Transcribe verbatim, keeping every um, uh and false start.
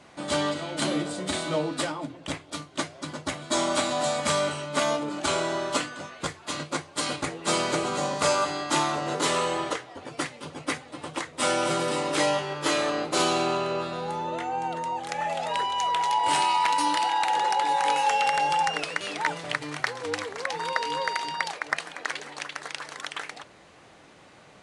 No way to slow down.